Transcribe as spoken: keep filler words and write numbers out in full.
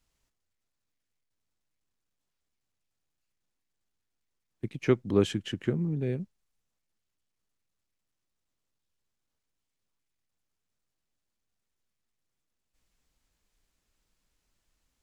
Peki çok bulaşık çıkıyor mu öyle ya?